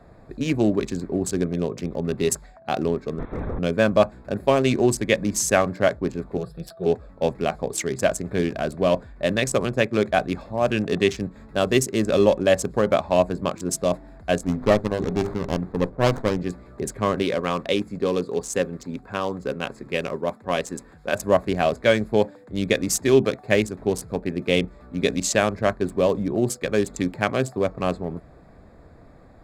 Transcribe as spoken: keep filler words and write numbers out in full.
Evil, which is also going to be launching on the disc at launch on the fifth of November. And finally, you also get the soundtrack, which is of course the score of Black Ops three. So that's included as well. And next up, I'm going to take a look at the Hardened Edition. Now, this is a lot less, probably about half as much of the stuff as the Juggernaut Edition, and for the price ranges, it's currently around eighty dollars or seventy pounds, and that's again a rough prices. That's roughly how it's going for. And you get the Steelbook case, of course, a copy of the game. You get the soundtrack as well. You also get those two camos, the weaponized one